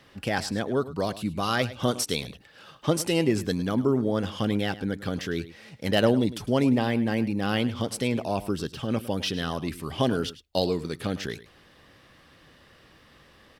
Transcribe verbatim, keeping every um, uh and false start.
Podcast Network brought to you by HuntStand. HuntStand is the number one hunting app in the country, and at only twenty-nine ninety-nine, HuntStand offers a ton of functionality for hunters all over the country.